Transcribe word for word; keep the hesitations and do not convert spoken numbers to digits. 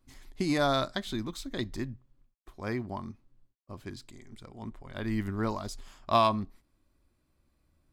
He uh, actually looks like I did play one of his games at one point. I didn't even realize. Um,